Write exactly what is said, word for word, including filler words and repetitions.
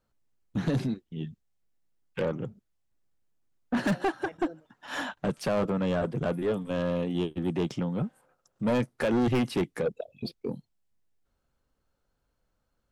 ये, चलो। अच्छा हो तूने याद दिला दिया, मैं ये भी देख लूंगा। मैं कल ही चेक करता हूँ इसको।